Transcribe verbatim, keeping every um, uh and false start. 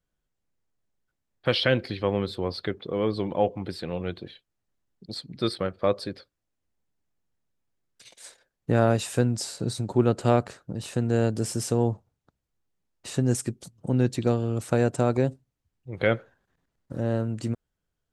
Verständlich, warum es sowas gibt, aber so auch ein bisschen unnötig. Das, das ist mein Fazit. Ja, ich finde, es ist ein cooler Tag. Ich finde, das ist so, ich finde, es gibt unnötigere Feiertage, Okay. ähm, die